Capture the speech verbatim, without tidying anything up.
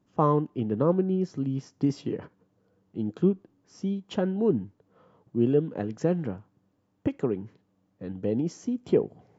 found in the nominees' list this year include See Chak Mun William Alexander Pickering and Benny Se Teo